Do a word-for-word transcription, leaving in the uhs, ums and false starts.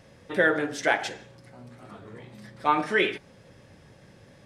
Pair of abstraction. Concrete. Concrete.